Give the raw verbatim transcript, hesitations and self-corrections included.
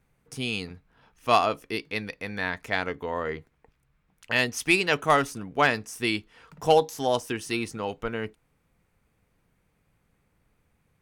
for, in, in that category. And speaking of Carson Wentz, the Colts lost their season opener